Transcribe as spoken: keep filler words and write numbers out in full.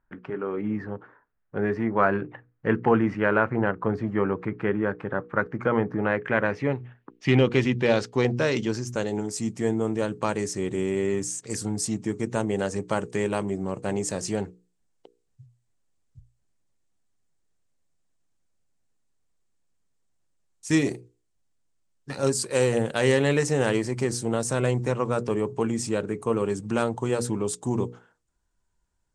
el que lo hizo. Entonces igual el policía a la final consiguió lo que quería, que era prácticamente una declaración. Sino que si te das cuenta, ellos están en un sitio en donde al parecer es, es un sitio que también hace parte de la misma organización. Sí, es, eh, ahí en el escenario dice que es una sala de interrogatorio policial de colores blanco y azul oscuro.